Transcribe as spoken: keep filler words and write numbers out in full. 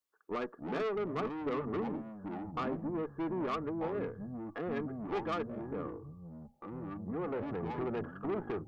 like Marilyn Whitestone Reads, Idea City on the Air, and The Garden Show. You're listening to an exclusive